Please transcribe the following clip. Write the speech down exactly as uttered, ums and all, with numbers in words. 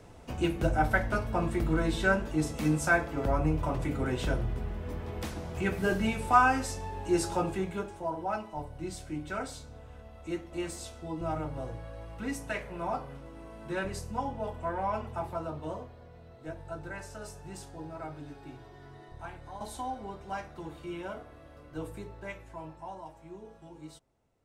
if the affected configuration is inside your running configuration. If the device is configured for one of these features, it is vulnerable. Please take note, there is no workaround available that addresses this vulnerability. I also would like to hear the feedback from all of you who is